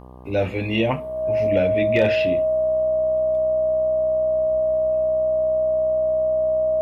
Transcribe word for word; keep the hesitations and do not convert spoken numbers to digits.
L'avenir, vous l'avez gâché.